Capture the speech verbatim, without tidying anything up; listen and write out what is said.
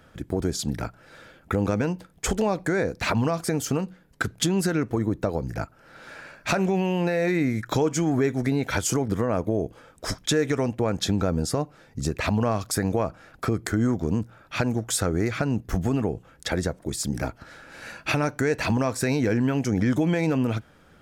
보도했습니다. 그런가 하면 초등학교의 다문화 학생 수는 급증세를 보이고 있다고 합니다. 한국 내의 거주 외국인이 갈수록 늘어나고 국제결혼 또한 증가하면서 이제 다문화 학생과 그 교육은 한국 사회의 한 부분으로 자리 잡고 있습니다. 한 학교에 다문화 학생이 열 명 중 일곱 명이 넘는 학